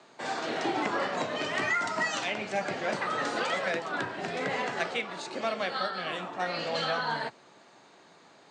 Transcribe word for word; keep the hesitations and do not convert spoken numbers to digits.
I didn't exactly dress for this. Okay. I came, just came out of my apartment. I didn't plan on going down.